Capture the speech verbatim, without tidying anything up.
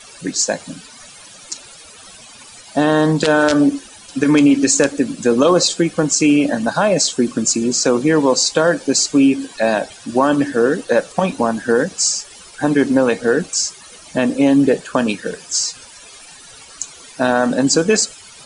every second. And um, then we need to set the, the lowest frequency and the highest frequency. So here we'll start the sweep at one hertz, at zero point one hertz, one hundred millihertz, and end at twenty hertz. Um, and so this